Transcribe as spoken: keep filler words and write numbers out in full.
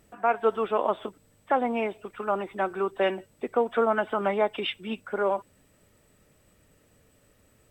Bardzo dużo osób wcale nie jest uczulonych na gluten, tylko uczulone są na jakieś mikro